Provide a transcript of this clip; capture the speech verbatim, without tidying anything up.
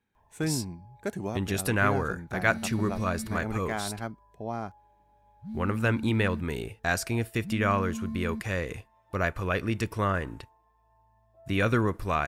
In just an hour, I got two replies to my post. One of them emailed me, asking if fifty dollars would be okay, but I politely declined. The other reply